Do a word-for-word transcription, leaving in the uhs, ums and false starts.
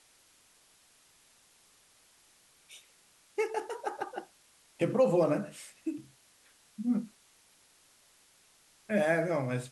Reprovou, né? É, não, mas